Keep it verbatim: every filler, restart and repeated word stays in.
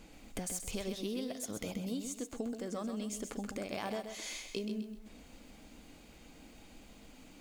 das Perihel, also der nächste Punkt der Sonne, nächste Punkt der Erde, in